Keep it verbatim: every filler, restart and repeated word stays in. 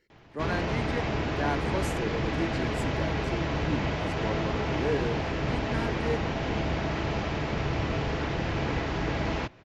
راننده‌ای که درخواست رابطه جنسی در ازای پول از باربارا داره، این مرد